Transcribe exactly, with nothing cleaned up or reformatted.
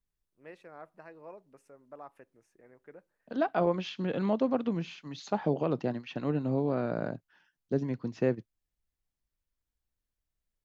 ماشي، انا عارف دي حاجه غلط، بس انا بلعب فتنس يعني وكده. لا، هو مش م- الموضوع برضو مش مش صح وغلط، يعني مش هنقول ان هو لازم يكون ثابت.